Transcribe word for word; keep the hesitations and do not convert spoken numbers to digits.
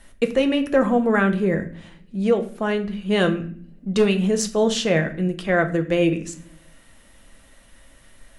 If they make their home around here, you'll find him doing his full share in the care of their babies.